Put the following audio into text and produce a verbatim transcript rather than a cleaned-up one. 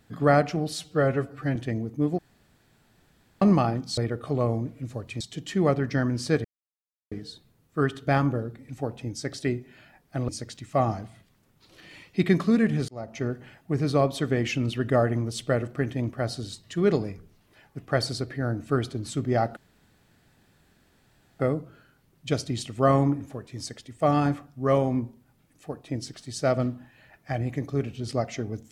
the gradual spread of printing with movable one Mainz, later Cologne in fourteen sixty, to two other German cities, first Bamberg in fourteen sixty and fourteen sixty-five. He concluded his lecture with his observations regarding the spread of printing presses to Italy, with presses appearing first in Subiaco, just east of Rome in fourteen sixty-five, Rome in fourteen sixty-seven, and he concluded his lecture with